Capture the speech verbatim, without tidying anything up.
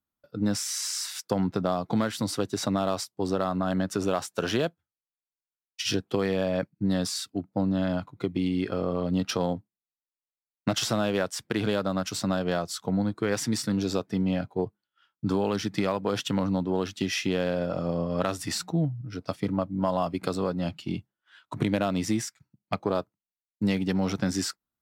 dnes v tom teda komerčnom svete sa na rast pozerá najmä cez rast tržieb, čiže to je dnes úplne ako keby e, niečo, na čo sa najviac prihliada, na čo sa najviac komunikuje. Ja si myslím, že za tým je ako dôležitý, alebo ešte možno dôležitejší je e, rast zisku, že tá firma by mala vykazovať nejaký ako primeraný zisk, akurát niekde môže ten zisk